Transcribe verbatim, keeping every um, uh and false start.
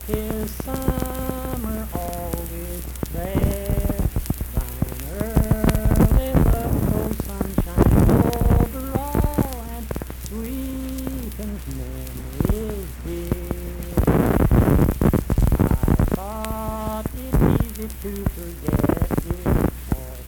Is summer always there? Thine early love sunshine over all, and sweetens memories dear. I thought it easy to forget you, all